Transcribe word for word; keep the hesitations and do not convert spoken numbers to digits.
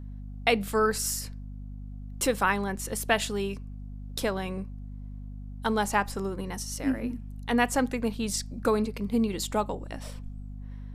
adverse to violence, especially killing, unless absolutely necessary. Mm-hmm. And that's something that he's going to continue to struggle with.